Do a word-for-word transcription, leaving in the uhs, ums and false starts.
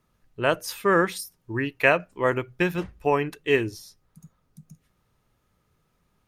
Let's first recap where the pivot point is.